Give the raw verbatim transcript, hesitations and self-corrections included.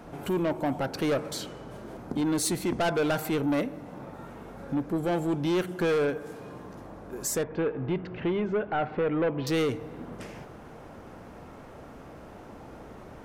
tous nos compatriotes. Il ne suffit pas de l'affirmer. Nous pouvons vous dire que cette dite crise a fait l'objet